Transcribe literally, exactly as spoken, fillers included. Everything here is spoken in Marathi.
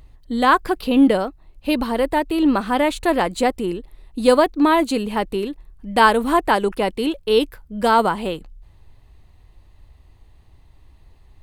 लाखखिंड हे भारतातील महाराष्ट्र राज्यातील यवतमाळ जिल्ह्यातील दारव्हा तालुक्यातील एक गाव आहे.